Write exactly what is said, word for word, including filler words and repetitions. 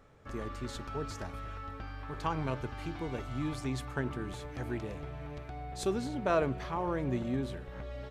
The I T support staff here. We're talking about the people that use these printers every day. So this is about empowering the user.